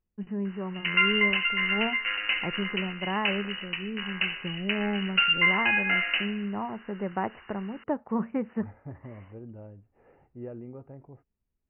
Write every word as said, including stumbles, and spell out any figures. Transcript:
os de um idioma neutro, né? Aí tem que lembrar eles de origem do idioma, lá, latim, nossa, debate para muita coisa. É verdade. E a língua está em